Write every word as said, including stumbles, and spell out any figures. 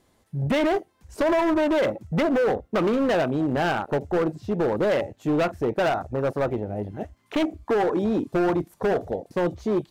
でね、その上で、でも、まあみんながみんな国公立志望で中学生から目指すわけじゃないじゃない？結構いい公立高校、その地域